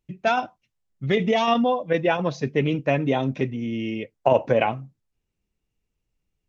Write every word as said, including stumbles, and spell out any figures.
città. Vediamo, vediamo se te ne intendi anche di opera.